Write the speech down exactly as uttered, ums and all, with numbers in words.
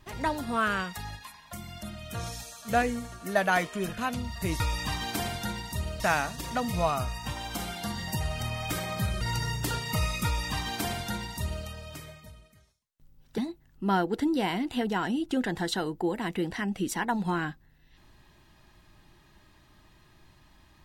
Đông Hòa. Đây là đài truyền thanh thị xã Đông Hòa. Mời quý thính giả theo dõi chương trình thời sự của đài truyền thanh thị xã Đông Hòa.